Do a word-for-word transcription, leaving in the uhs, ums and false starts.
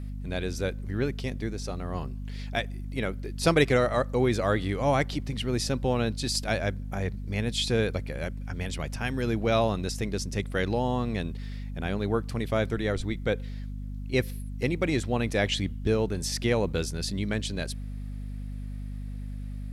And that is that we really can't do this on our own. I, you know, somebody could ar- always argue, oh, I keep things really simple, and it just I I, I manage to like I, I manage my time really well, and this thing doesn't take very long, and and I only work twenty-five, thirty hours a week. But if anybody is wanting to actually build and scale a business, and you mentioned that's